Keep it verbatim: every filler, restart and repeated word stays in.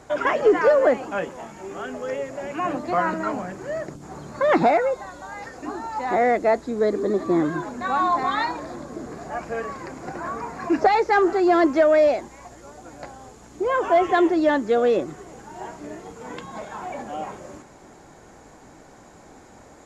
How you doing? Hey. Mama, come on. Hi, Harry. Harry, I got you right up in the camera. Say something to young Joanne. Yeah, say something to young Joanne.